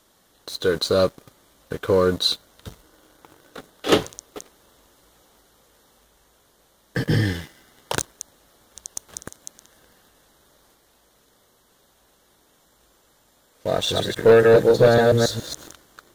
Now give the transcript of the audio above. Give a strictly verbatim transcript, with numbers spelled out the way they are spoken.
starts up, records. Flash is recording a couple times.